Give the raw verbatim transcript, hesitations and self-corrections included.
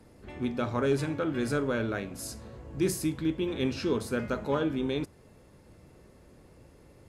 with the horizontal reservoir lines. This C-clipping ensures that the coil remains